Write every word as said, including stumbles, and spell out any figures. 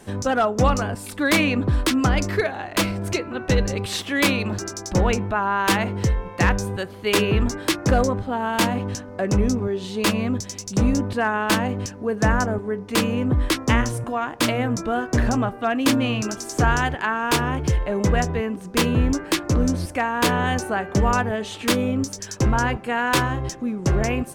but I wanna scream. My cry, it's getting a bit extreme. Boy, bye, that's the theme. Go apply a new regime. You die without a redeem. Ask why and become a funny meme. Side eye and weapons beam. Blue skies like water streams. My God, we reign